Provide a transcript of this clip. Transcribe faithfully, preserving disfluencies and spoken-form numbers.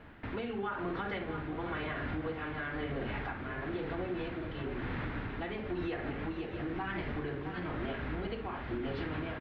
ไม่รู้ว่ามึงเข้าใจมึงกูบ้างไหมอ่ะกูไปทำงานเลยเหนื่อยกลับมาน้ำเย็นก็ไม่มีให้กูกินแล้วเนี่ยกูเหยียบเนี่ยกูเหยียบยันบ้านเนี่ยกูเดินบนถนนเนี่ยมึงไม่ได้กวาดถูเลยใช่ไหมเนี่ย